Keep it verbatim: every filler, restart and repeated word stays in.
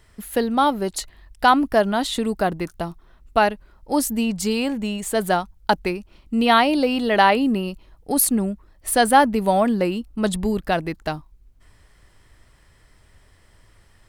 ਫਿਲਮਾਂ ਵਿੱਚ ਕੰਮ ਕਰਨਾ ਸ਼ੁਰੂ ਕਰ ਦਿੱਤਾ, ਪਰ ਉਸ ਦੀ ਜੇਲ੍ਹ ਦੀ ਸਜ਼ਾ ਅਤੇ ਨਿਆਂ ਲਈ ਲੜਾਈ ਨੇ ਉਸ ਨੂੰ ਸਜ਼ਾ ਦਿਵਾਉਣ ਲਈ ਮਜਬੂਰ ਕਰ ਦਿੱਤਾ।